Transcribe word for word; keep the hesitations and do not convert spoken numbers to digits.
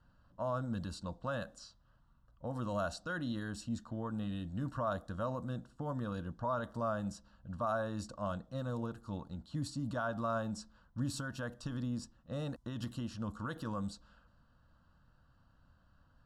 on medicinal plants. Over the last thirty years, he's coordinated new product development, formulated product lines, advised on analytical and Q C guidelines, research activities, and educational curriculums